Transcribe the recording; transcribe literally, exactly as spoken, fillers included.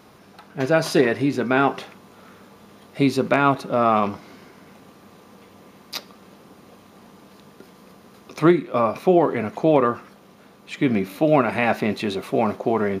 as I said, he's about he's about um, three, uh, four and a quarter. Excuse me, four and a half inches or four and a quarter inches.